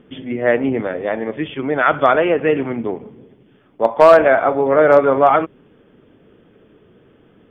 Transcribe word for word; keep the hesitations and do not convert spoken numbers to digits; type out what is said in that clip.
بهانهما، يعني ما فيش يومين عدوا عليا زي اليومين دول. وقال أبو هريرة رضي الله عنه